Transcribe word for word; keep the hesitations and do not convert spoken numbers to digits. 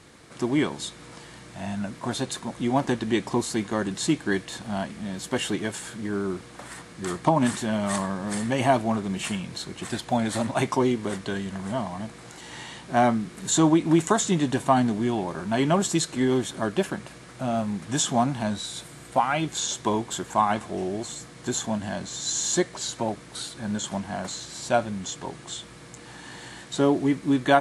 the wheels. And of course, that's, you want that to be a closely guarded secret, uh, especially if your your opponent uh, or may have one of the machines, which at this point is unlikely, but uh, you never know, right? Um, so we, we first need to define the wheel order. Now you notice these gears are different. Um, this one has five spokes or five holes. This one has six spokes, and this one has seven spokes. So we've, we've got